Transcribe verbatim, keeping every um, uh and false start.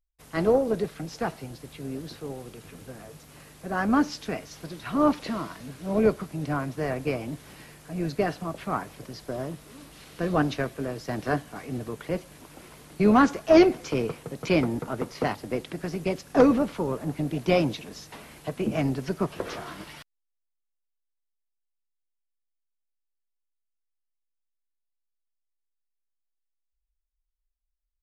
and all the different stuffings that you use for all the different birds. But I must stress that at half-time, all your cooking times there again, I use gas mark five for this bird, but one shelf below centre, in the booklet. You must empty the tin of its fat a bit because it gets over full and can be dangerous at the end of the cooking time.